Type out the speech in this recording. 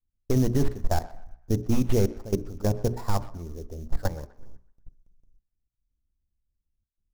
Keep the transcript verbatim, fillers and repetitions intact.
In the discotheque, the D J played progressive house music in trance.